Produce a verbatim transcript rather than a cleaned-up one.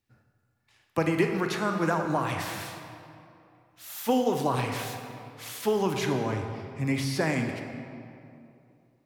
But he didn't return without life, full of life, full of joy, and he sang,